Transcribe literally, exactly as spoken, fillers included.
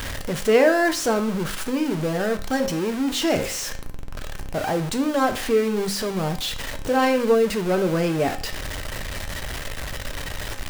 If there are some who flee, there are plenty who chase. But I do not fear you so much that I am going to run away yet.